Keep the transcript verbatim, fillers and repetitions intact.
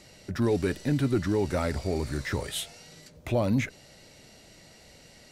drill bit into the drill guide hole of your choice. Plunge